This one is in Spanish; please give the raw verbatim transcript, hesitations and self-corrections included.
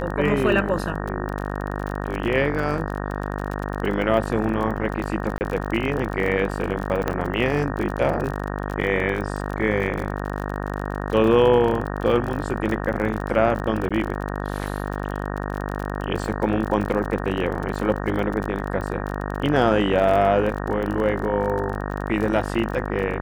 ¿Cómo sí, fue la cosa? Tú llegas, primero haces unos requisitos que te piden, que es el empadronamiento y tal, que es que todo, todo el mundo se tiene que registrar donde vive. Y eso es como un control que te llevan, eso es lo primero que tienes que hacer. Y nada, y ya después luego pides la cita, que